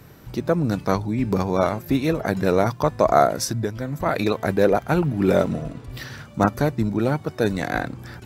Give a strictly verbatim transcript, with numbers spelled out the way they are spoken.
Kita mengetahui bahwa fi'il adalah qata'a, sedangkan fa'il adalah al-gulamu. Maka timbullah pertanyaan,